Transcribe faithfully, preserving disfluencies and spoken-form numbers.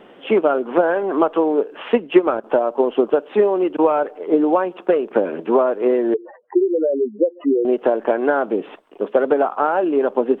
Ċiva l-Gvern matul sitt ġimgħat ta' konsultazzjoni dwar il-White Paper dwar il-kriminalizzazzjoni tal-kannabis. Doktor Bella qal li l-oppożizzjoni